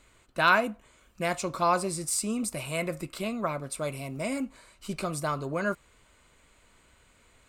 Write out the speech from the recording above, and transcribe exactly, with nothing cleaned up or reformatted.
Died. Natural causes, it seems. The hand of the king, Robert's right-hand man. He comes down the winner.